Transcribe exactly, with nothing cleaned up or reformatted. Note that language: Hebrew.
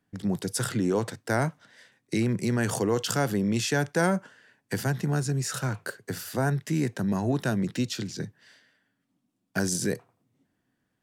דמות, אתה צריך להיות אתה, עם, עם היכולות שלך ועם מי שאתה, הבנתי מה זה משחק, הבנתי את המהות האמיתית של זה. אז